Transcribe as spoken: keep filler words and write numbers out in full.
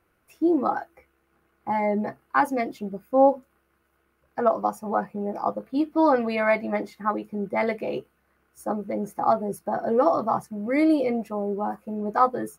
teamwork. Um, as mentioned before, a lot of us are working with other people, and we already mentioned how we can delegate some things to others, but a lot of us really enjoy working with others.